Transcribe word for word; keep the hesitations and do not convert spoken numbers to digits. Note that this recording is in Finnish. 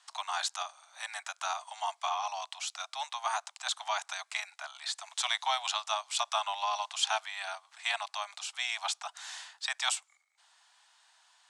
jatkonaista ennen tätä oman pään aloitusta ja tuntui vähän, että pitäisikö vaihtaa jo kentällistä, mutta se oli Koivuselta sata nolla aloitus häviää, hieno toimitus viivasta. Sitten jos